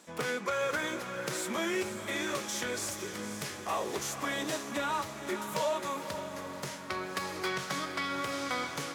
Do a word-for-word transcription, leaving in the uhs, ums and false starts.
Прибери, змий і очисти, а у шпині дня під воду